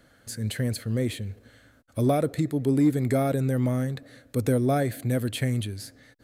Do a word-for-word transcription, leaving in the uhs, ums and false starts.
and transformation. A lot of people believe in God in their mind, but their life never changes.